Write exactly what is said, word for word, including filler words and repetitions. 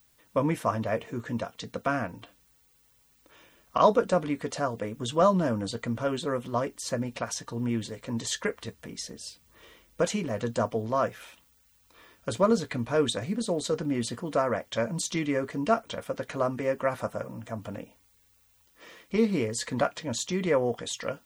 when we find out who conducted the band. Albert W. Catalby was well known as a composer of light semi-classical music and descriptive pieces, but he led a double life. As well as a composer, he was also the musical director and studio conductor for the Columbia Graphophone Company. Here he is conducting a studio orchestra